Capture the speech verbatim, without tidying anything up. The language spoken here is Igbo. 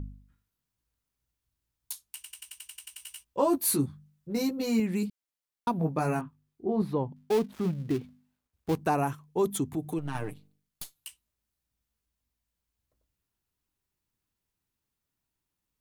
Otu n'ime iri amụbara ụzọ otu nde pụtara otu puku narị.